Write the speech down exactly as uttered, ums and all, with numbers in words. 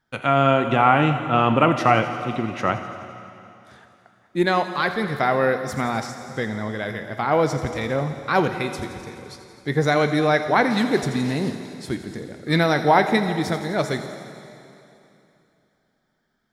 Uh, guy, um, but I would try it. I'd give it a try. You know, I think if I were, this is my last thing and then we'll get out of here. If I was a potato, I would hate sweet potatoes. Because I would be like, why did you get to be named sweet potato? You know, like, why can't you be something else? Like,